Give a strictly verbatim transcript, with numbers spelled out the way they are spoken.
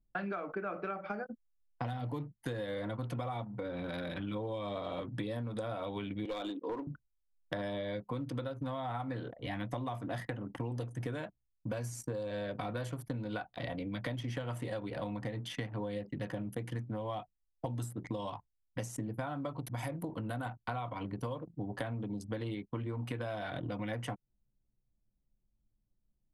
مانجا او كده، او تلعب حاجه؟ انا كنت انا كنت بلعب آه، اللي هو بيانو ده او اللي بيقولوا عليه الاورج. آه كنت بدأت ان هو اعمل يعني اطلع في الاخر برودكت كده. بس آه بعدها شفت ان لا، يعني ما كانش شغفي قوي او ما كانتش هواياتي، ده كان فكرة ان هو حب استطلاع. بس اللي فعلا بقى كنت بحبه ان انا العب على الجيتار، وكان بالنسبة لي كل يوم كده لو ما لعبتش